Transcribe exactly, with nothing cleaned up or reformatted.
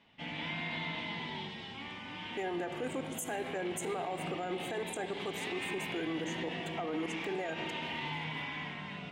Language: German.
Während der Prüfungszeit werden Zimmer aufgeräumt, Fenster geputzt und Fußböden geschrubbt, aber nicht gelernt.